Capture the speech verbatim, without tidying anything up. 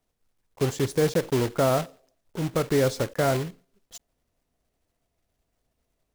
consisteix a col·locar un paper assecant